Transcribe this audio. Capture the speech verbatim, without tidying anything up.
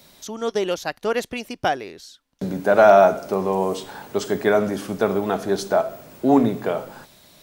es uno de los actores principales. Invitar a todos los que quieran disfrutar de una fiesta única